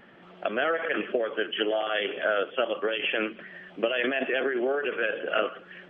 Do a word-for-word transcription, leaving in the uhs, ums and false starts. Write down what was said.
American Fourth of July uh, celebration, but I meant every word of it, of